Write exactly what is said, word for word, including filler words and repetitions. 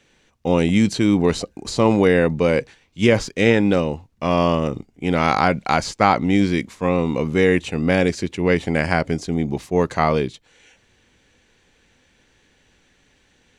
on YouTube or somewhere, but yes and no. Um, you know, I, I stopped music from a very traumatic situation that happened to me before college.